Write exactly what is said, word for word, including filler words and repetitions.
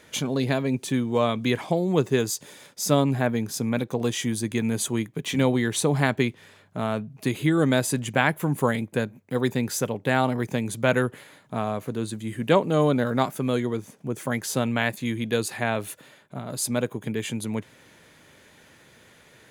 Unfortunately, having to uh, be at home with his son, having some medical issues again this week. But, you know, we are so happy uh, to hear a message back from Frank that everything's settled down, everything's better. Uh, for those of you who don't know and are not familiar with, with Frank's son, Matthew, he does have uh, some medical conditions in which